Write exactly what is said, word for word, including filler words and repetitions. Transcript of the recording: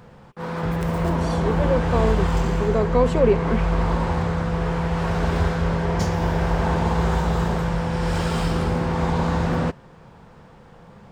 媳妇这包里不知道高秀领。